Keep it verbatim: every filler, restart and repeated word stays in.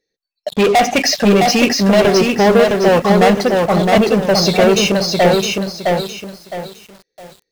The ethics committee never reported or commented on any investigation.